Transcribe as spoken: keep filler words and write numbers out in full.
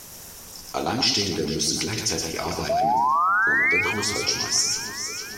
Alleinstehende müssen gleichzeitig arbeiten und den Haushalt schmeißen.